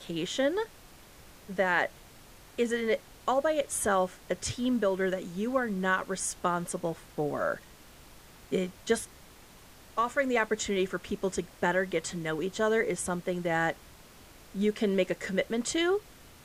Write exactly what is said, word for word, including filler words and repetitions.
location that is in all by itself a team builder that you are not responsible for. It just offering the opportunity for people to better get to know each other is something that you can make a commitment to,